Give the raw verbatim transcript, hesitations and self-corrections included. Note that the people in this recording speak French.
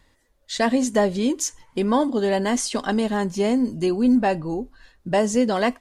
Charis Davids est membre de la nation amérindienne des Winnebago, basée dans l'actuel